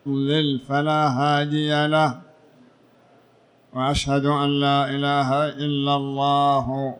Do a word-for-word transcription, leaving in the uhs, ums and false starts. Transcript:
يضلل فلا هادي له، وأشهد أن لا إله إلا الله